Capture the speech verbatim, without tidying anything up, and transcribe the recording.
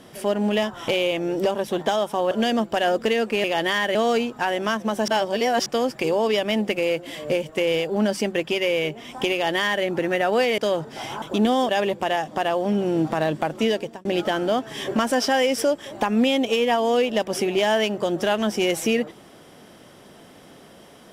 Fórmula, eh, los resultados favorables. No hemos parado, creo que ganar hoy, además, más allá de las oleadas, todos, que obviamente que este, uno siempre quiere, quiere ganar en primera vuelta, todos, y no favorables para, para, un, para el partido que estás militando. Más allá de eso, también era hoy la posibilidad de encontrarnos y decir,